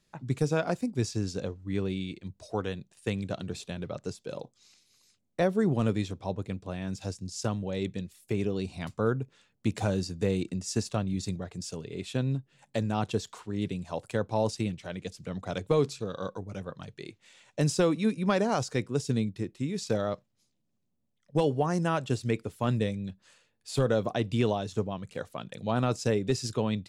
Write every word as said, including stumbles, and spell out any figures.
because I, I think this is a really important thing to understand about this bill. Every one of these Republican plans has in some way been fatally hampered because they insist on using reconciliation and not just creating healthcare policy and trying to get some Democratic votes or, or, or whatever it might be. And so you you might ask, like listening to, to you, Sarah, well, why not just make the funding sort of idealized Obamacare funding? Why not say this is going